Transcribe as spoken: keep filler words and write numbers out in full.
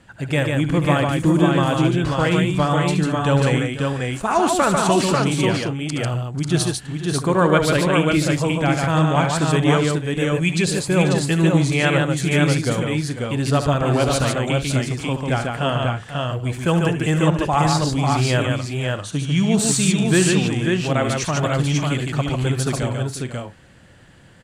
Again, we provide food and lodging. Pray, volunteer, donate. donate. Follow us on social media. Social media. Uh, we just we just go to our website, eight days of hope dot com, watch the video. We just filmed in Louisiana two days ago. It is up on our website, eight days of hope dot com. We filmed it in La Place, Louisiana. So you will see visually what I was trying to communicate a couple minutes ago.